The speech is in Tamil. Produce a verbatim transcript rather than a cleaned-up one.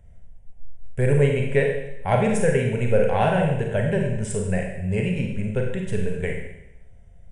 பெருமைமிக்க அவிர்சடை முனிவர் ஆராய்ந்து கண்டறிந்து சொன்ன நெறியை பின்பற்றிச் செல்லுங்கள்.